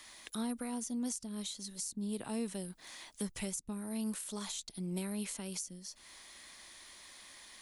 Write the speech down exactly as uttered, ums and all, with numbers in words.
Eyebrows and moustaches were smeared over the perspiring, flushed and merry faces.